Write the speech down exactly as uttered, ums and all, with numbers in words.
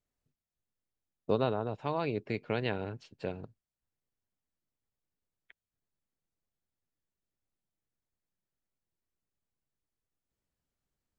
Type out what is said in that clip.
너나 나나 상황이 어떻게 그러냐, 진짜.